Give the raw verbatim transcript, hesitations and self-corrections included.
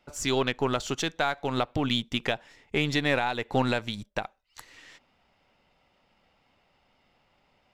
con la società, con la politica e in generale con la vita.